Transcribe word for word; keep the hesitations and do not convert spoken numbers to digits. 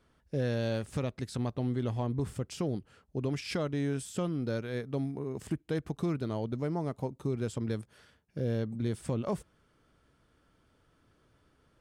Eh, för att liksom att de ville ha en buffertzon, och de körde ju sönder, eh, de flyttade ju på kurderna, och det var ju många kurder som blev, eh, blev full upp.